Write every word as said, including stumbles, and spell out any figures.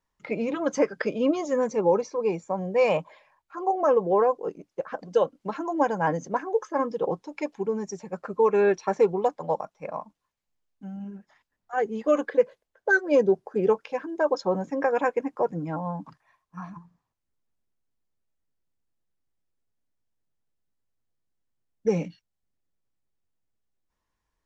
그 이름은 제가 그 이미지는 제 머릿속에 있었는데 한국말로 뭐라고 하 저 뭐 한국말은 아니지만 한국 사람들이 어떻게 부르는지 제가 그거를 자세히 몰랐던 것 같아요. 음. 아 이거를 그래 책상 위에 놓고 이렇게 한다고 저는 생각을 하긴 했거든요. 아 네.